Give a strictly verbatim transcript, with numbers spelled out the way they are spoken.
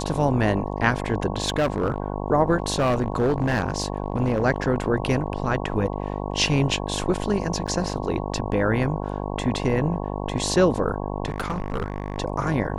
of all men after the discoverer, Robert saw the gold mass, when the electrodes were again applied to it, change swiftly and successively to barium, to tin, to silver, to copper, to iron,